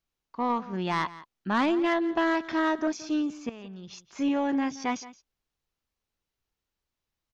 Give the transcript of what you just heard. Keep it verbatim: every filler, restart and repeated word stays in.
交付やマイナンバーカード申請に必要な写真